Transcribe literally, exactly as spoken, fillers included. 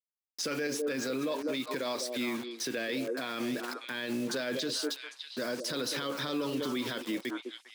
So there's there's a lot we could ask you today, um, and uh, just uh, tell us how, how long do we have you?